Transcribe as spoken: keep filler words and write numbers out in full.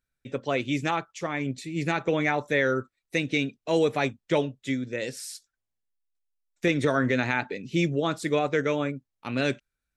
the play. He's not trying to, he's not going out there thinking, oh, if I don't do this, things aren't going to happen. He wants to go out there going, I'm going to